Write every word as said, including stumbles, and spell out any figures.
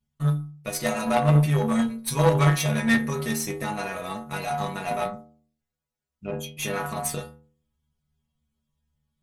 Hein? Parce qu'à Alabama puis Auburn, tu vois, Auburn, je savais même pas que c'était en Alabama. À la- en Alabama. Donc, je viens d'apprendre ça.